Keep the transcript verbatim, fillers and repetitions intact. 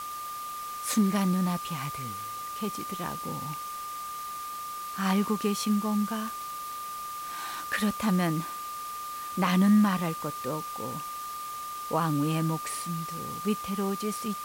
순간 눈앞이 아득해지더라고. 알고 계신 건가? 그렇다면 나는 말할 것도 없고 왕후의 목숨도 위태로워질 수 있지